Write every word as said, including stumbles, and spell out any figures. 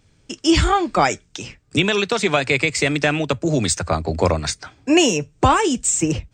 ihan kaikki. Niin meillä oli tosi vaikea keksiä mitään muuta puhumistakaan kuin koronasta. Niin, paitsi